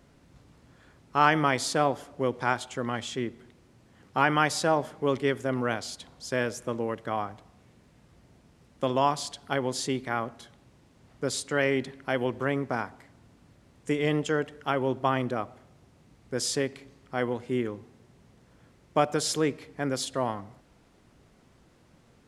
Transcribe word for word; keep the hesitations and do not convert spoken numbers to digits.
I myself will pasture my sheep. I myself will give them rest, says the Lord God. The lost I will seek out. The strayed I will bring back. The injured I will bind up. The sick I will heal. But the sleek and the strong